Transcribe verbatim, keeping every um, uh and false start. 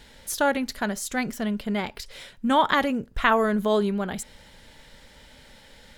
starting to kind of strengthen and connect, not adding power and volume when I